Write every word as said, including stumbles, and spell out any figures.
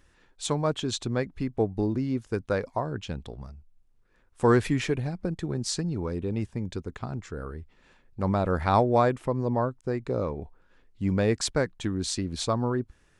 so much as to make people believe that they are gentlemen. For if you should happen to insinuate anything to the contrary, no matter how wide from the mark they go, you may expect to receive summary